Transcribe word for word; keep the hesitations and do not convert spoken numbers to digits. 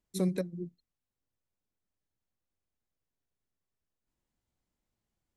सुनते हैं।